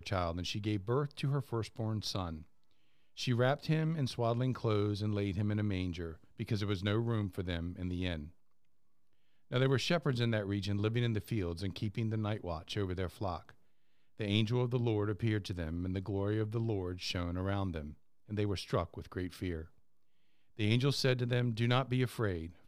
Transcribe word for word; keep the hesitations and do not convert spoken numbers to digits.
child, and she gave birth to her firstborn son. She wrapped him in swaddling clothes and laid him in a manger, because there was no room for them in the inn. Now there were shepherds in that region living in the fields and keeping the night watch over their flock. The angel of the Lord appeared to them, and the glory of the Lord shone around them, and they were struck with great fear. The angel said to them, "Do not be afraid,